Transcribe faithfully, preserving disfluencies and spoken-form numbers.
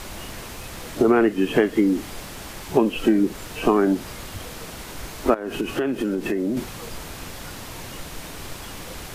the manager says he wants to sign players to strengthen the team.